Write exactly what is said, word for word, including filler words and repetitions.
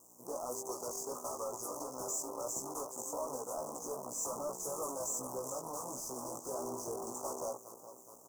ده از گذشته خبرجای نسیم اسیر طوفان رنج بی ثمر چرا نصیب من نمیشه یک گنج بی خطر